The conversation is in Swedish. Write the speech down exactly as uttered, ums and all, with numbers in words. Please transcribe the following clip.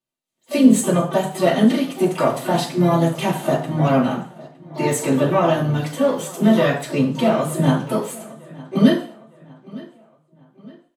Finns det något bättre än riktigt gott färskmalet kaffe på morgonen? Det skulle väl vara en McToast med rökt skinka och smältost. Och nu